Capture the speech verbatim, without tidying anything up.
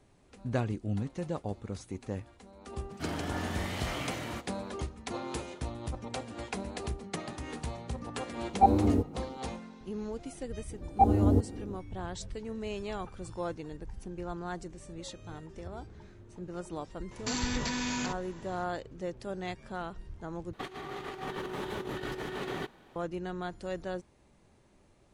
Da li umete da oprostite? Imam utisak da se moj odnos prema opraštanju menjao kroz godine, da kad sam bila mlađa da sam više pamtila, sam bila zlopamtila, ali da, da je to neka, da mogu godinama, to je da